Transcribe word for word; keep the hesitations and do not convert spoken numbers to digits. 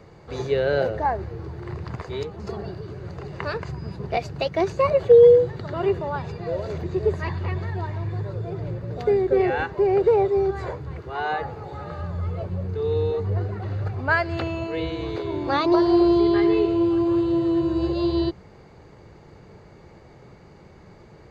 Iya. Okay. Huh? Let's take a selfie. Sorry for what? My camera. Yeah. One, two, money, three, money, money.